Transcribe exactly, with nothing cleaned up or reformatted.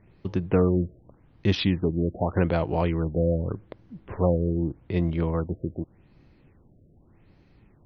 Did those issues that you were talking about while you were there play in your decision?